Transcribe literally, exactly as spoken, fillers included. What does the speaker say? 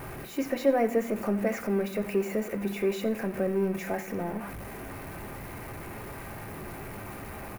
She specializes in complex commercial cases, arbitration, company and trust law.